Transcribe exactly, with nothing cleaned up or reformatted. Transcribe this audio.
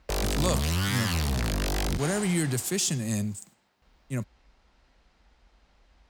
look, you know, whatever you're deficient in, you know,